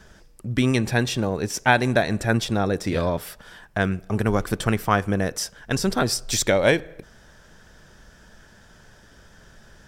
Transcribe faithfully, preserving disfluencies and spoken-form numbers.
being intentional. It's adding that intentionality yeah. of, um, I'm going to work for twenty-five minutes, and sometimes just go, oh,